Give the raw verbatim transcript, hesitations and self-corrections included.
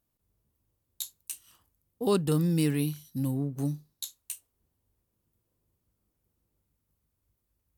Ọdọ mmiri n'ugwu.